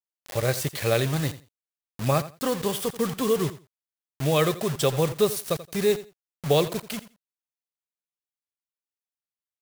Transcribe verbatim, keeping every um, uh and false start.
ଫରାସୀ ଖେଳାଳିମାନେ ମାତ୍ର ଦଶ ଫୁଟ ଦୂରରୁ ମୋ ଆଡ଼କୁ ଜବରଦସ୍ତ ଶକ୍ତିରେ ବଲ୍‌କୁ କି